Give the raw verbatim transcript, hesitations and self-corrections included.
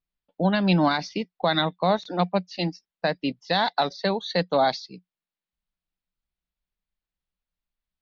un aminoàcid quan el cos no pot sintetitzar el seu cetoàcid.